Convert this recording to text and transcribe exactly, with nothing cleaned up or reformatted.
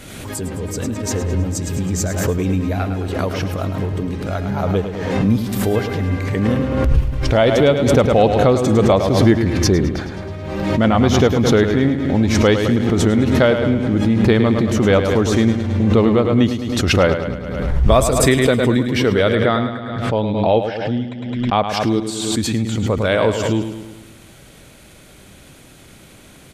fünfzehn Prozent, das hätte man sich, wie gesagt, vor wenigen Jahren, wo ich auch schon Verantwortung getragen habe, nicht vorstellen können. Streitwert ist der Podcast über das, was wirklich zählt. Mein Name ist Stefan Zöchling und ich spreche mit Persönlichkeiten über die Themen, die zu wertvoll sind, um darüber nicht zu streiten. Was erzählt ein politischer Werdegang von Aufstieg, Absturz bis hin zum Parteiausschluss?